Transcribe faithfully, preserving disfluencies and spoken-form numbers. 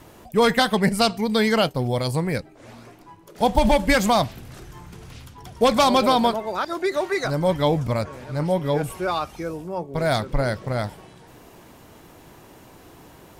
Joj, kako mi je sad trudno igrat ovo, razumijet? Op, op, op, bjež vam! Od vam, od vam, od... Hajde, ubi ga, ubi ga! Ne mogu ga ubit, brat, ne mogu ga ubit. Jesu jak, jel, mogu... Prejak, prejak, prejak.